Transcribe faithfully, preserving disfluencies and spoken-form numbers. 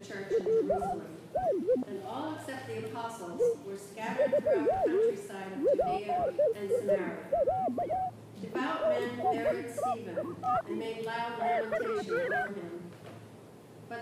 church in Jerusalem, and all except the apostles were scattered throughout the countryside of Judea and Samaria. Devout men buried Stephen and made loud lamentation over him.